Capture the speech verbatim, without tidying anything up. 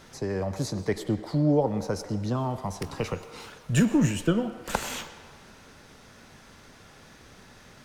C'est, en plus, c'est des textes courts, donc ça se lit bien, enfin, c'est très chouette. Du coup, justement,